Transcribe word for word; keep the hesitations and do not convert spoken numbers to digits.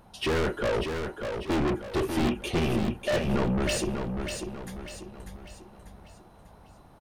Jericho, Jericho, he would defeat Kane at No Mercy, No Mercy, No Mercy, No Mercy.